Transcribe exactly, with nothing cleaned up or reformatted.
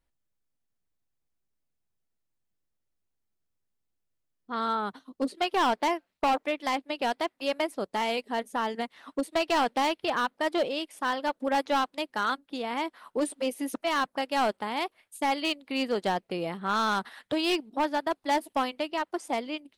हाँ, उसमें क्या होता है, कॉर्पोरेट लाइफ में क्या होता है, पीएमएस होता है एक हर साल में। उसमें क्या होता है कि आपका जो एक साल का पूरा जो आपने काम किया है, उस बेसिस पे आपका क्या होता है, सैलरी इंक्रीज हो जाती है। हाँ, तो ये एक बहुत ज्यादा प्लस पॉइंट है कि आपको सैलरी